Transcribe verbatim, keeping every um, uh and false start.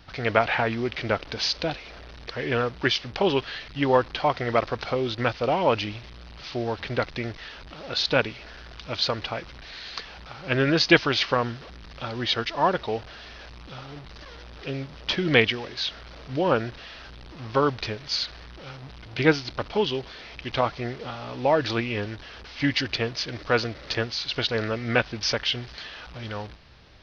talking about how you would conduct a study. In a research proposal, you are talking about a proposed methodology for conducting a study of some type. Uh, and then this differs from a research article uh, in two major ways. One, verb tense. Uh, because it's a proposal, you're talking uh, largely in future tense and present tense, especially in the method section. Uh, you know,